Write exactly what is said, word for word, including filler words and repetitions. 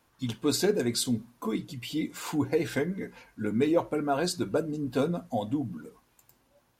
Il possède avec son coéquipier Fu Haifeng le meilleur palmarès de badminton en double.